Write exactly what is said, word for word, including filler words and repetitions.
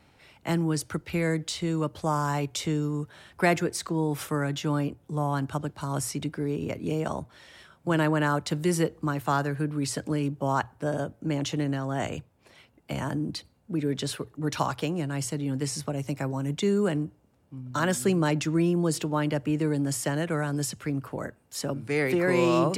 and was prepared to apply to graduate school for a joint law and public policy degree at Yale when I went out to visit my father, who'd recently bought the mansion in L A. And we were just were talking, and I said, you know, this is what I think I want to do. And mm-hmm. honestly, my dream was to wind up either in the Senate or on the Supreme Court. So very, very cool.